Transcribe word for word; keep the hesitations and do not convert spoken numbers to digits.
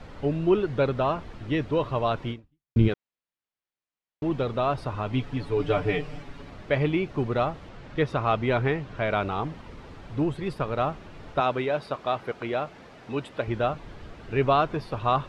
उम्मुल दरदा ये दो ख़वातीन अबू दरदा सहाबी की ज़ौजा हैं। पहली कुबरा के सहाबिया हैं खैरा नाम, दूसरी सगरा ताबिया सक़ा फ़िक़िया मुजतहिदा रिवात सहाह